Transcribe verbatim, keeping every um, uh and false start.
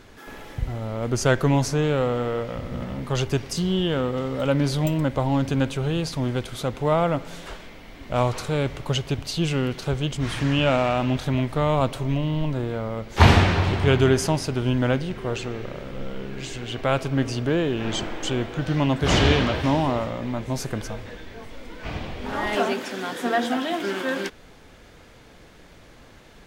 Euh, ben ça a commencé euh, quand j'étais petit, euh, à la maison, mes parents étaient naturistes, on vivait tous à poil. Alors très, quand j'étais petit, je, très vite, je me suis mis à montrer mon corps à tout le monde. Et, euh, et puis l'adolescence, c'est devenu une maladie, quoi. Je n'ai pas arrêté de m'exhiber et je n'ai plus pu m'en empêcher. Et maintenant, euh, maintenant c'est comme ça. Ouais, exactement. Ça va changer un petit peu.